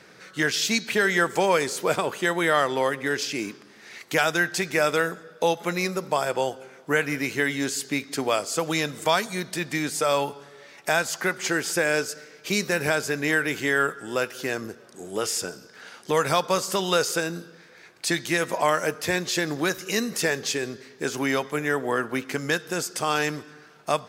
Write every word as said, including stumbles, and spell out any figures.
Your sheep hear your voice. Well, here we are, Lord, your sheep, gathered together, opening the Bible, ready to hear you speak to us. So we invite you to do so. As Scripture says, he that has an ear to hear, let him listen. Lord, help us to listen, to give our attention with intention as we open your word. We commit this time of